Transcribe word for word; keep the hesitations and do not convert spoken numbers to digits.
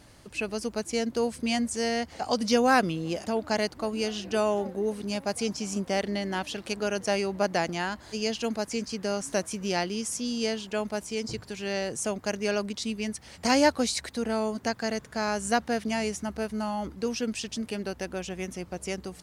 Przewozu pacjentów między oddziałami. Tą karetką jeżdżą głównie pacjenci z interny na wszelkiego rodzaju badania. Jeżdżą pacjenci do stacji dializ i jeżdżą pacjenci, którzy są kardiologiczni, więc ta jakość, którą ta karetka zapewnia, jest na pewno dużym przyczynkiem do tego, że więcej pacjentów